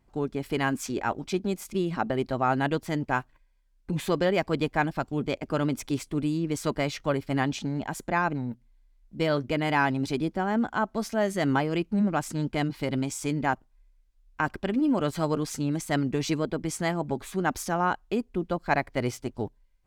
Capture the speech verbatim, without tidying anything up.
fakultě financí a účetnictví habilitoval na docenta. Působil jako děkan Fakulty ekonomických studií Vysoké školy finanční a správní. Byl generálním ředitelem a posléze majoritním vlastníkem firmy Syndat. A k prvnímu rozhovoru s ním jsem do životopisného boxu napsala i tuto charakteristiku.